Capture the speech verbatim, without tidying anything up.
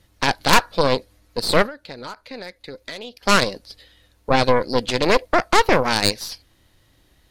At that point, the server cannot connect to any clients, whether legitimate or otherwise.